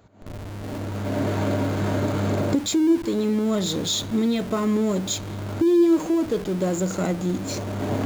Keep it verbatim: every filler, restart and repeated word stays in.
Почему ты не можешь мне помочь? Мне неохота туда заходить.